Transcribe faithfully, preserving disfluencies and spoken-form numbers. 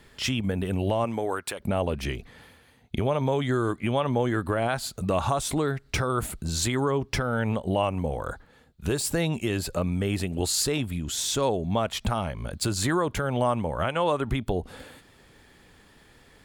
achievement in lawnmower technology. You want to mow your you want to mow your grass? The Hustler Turf Zero Turn Lawnmower. This thing is amazing. Will save you so much time. It's a zero turn lawnmower. I know other people